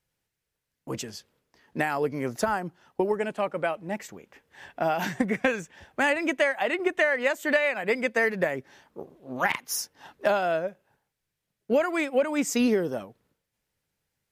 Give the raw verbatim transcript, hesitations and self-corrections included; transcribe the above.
which is now, looking at the time, what we're going to talk about next week. Uh, because, man, I didn't get there. I didn't get there yesterday, and I didn't get there today. Rats. Uh, what do we, what do we see here, though?